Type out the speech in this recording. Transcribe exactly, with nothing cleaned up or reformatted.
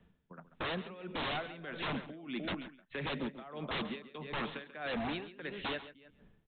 Dentro del pilar de inversión pública se ejecutaron proyectos por cerca de mil trescientos